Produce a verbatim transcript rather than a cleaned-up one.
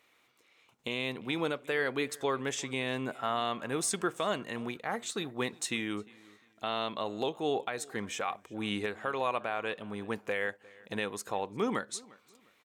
And we went up there and we explored Michigan, um, and it was super fun. And we actually went to um, a local ice cream shop. We had heard a lot about it, and we went there, and it was called Moomer's.